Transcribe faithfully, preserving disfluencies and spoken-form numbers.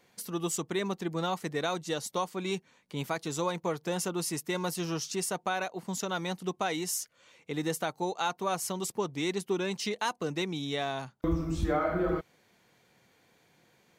ministro do Supremo Tribunal Federal, Dias Toffoli, que enfatizou a importância dos sistemas de justiça para o funcionamento do país. Ele destacou a atuação dos poderes durante a pandemia. O judiciário